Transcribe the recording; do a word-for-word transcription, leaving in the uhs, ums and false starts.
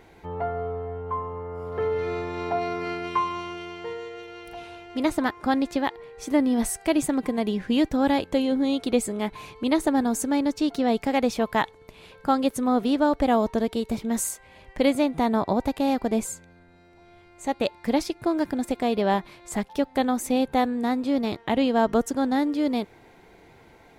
皆様こんにちは。シドニーはすっかり寒くなり冬到来という雰囲気ですが、皆様のお住まいの地域はいかがでしょうか。今月もビーバーオペラをお届けいたします。プレゼンターの大竹彩子です。さて、クラシック音楽の世界では作曲家の生誕何十年あるいは没後何十年